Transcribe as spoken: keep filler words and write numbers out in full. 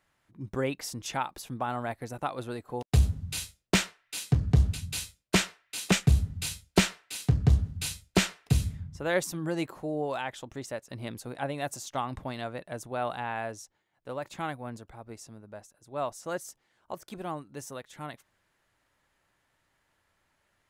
breaks and chops from vinyl records. I thought was really cool. So there's some really cool actual presets in him. So I think that's a strong point of it, as well as the electronic ones are probably some of the best as well. So let's, I'll just keep it on this electronic.